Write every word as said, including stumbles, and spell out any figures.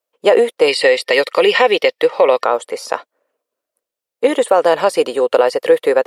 ja yhteisöistä, jotka oli hävitetty holokaustissa. Yhdysvaltain hasidijuutalaiset ryhtyivät